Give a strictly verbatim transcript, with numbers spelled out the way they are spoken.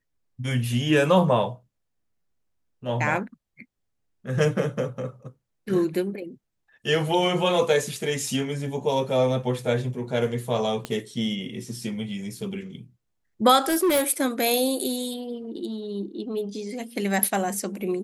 do dia, normal, normal. tá? Tudo bem. Eu vou, eu vou anotar esses três filmes e vou colocar lá na postagem para o cara me falar o que é que esses filmes dizem sobre mim. Bota os meus também e, e, e me diz o que é que ele vai falar sobre mim.